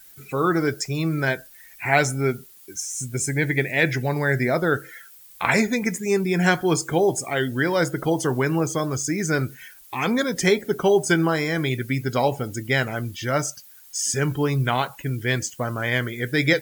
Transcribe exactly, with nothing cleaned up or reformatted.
defer to the team that has the the significant edge one way or the other. I think it's the Indianapolis Colts. I realize the Colts are winless on the season. I'm going to take the Colts in Miami to beat the Dolphins. Again, I'm just simply not convinced by Miami. If they get